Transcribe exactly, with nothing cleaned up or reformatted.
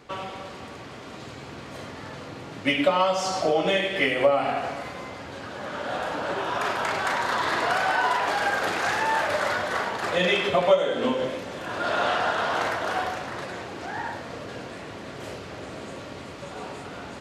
વિકાસ કોને કહેવાય? એની ખબર જ નહોતી.